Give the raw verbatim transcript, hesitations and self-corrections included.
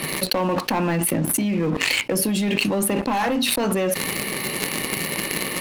o estômago está mais sensível, eu sugiro que você pare de fazer as